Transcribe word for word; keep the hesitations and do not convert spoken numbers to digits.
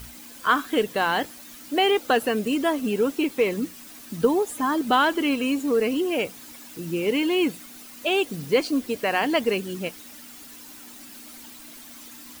आखिरकार मेरे पसंदीदा हीरो की फिल्म दो साल बाद रिलीज हो रही है। ये रिलीज एक जश्न की तरह लग रही है।